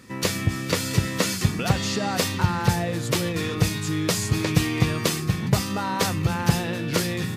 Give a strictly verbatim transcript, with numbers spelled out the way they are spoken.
Bloodshot eyes willing to sleep, but my mind drifts